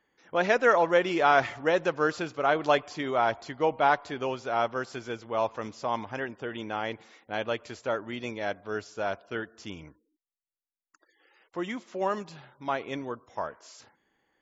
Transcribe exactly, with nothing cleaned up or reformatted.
Well, Heather already uh, read the verses, but I would like to uh, to go back to those uh, verses as well from Psalm one thirty-nine, and I'd like to start reading at verse uh, thirteen. For you formed my inward parts.